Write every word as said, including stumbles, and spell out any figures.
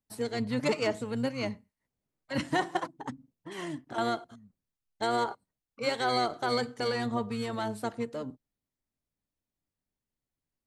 Hasilkan juga ya sebenarnya. Kalau kalau iya kalau kalau kalau yang hobinya masak itu